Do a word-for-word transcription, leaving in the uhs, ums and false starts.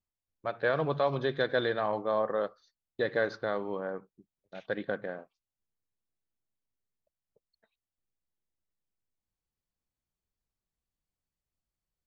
मैं तैयार हूँ, बताओ मुझे क्या क्या लेना होगा और क्या क्या इसका वो है, तरीका क्या है।